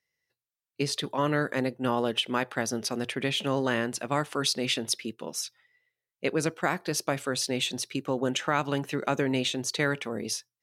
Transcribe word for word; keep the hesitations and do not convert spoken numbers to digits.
is to honor and acknowledge my presence on the traditional lands of our First Nations peoples. It was a practice by First Nations people when traveling through other nations' territories.